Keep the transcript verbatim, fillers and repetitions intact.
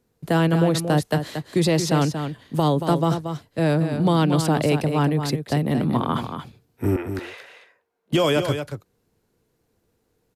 Pitää aina muistaa, että kyseessä on valtava ö, maanosa eikä vaan yksittäinen maa. Hmm. Joo, jatka. Joo, jatka.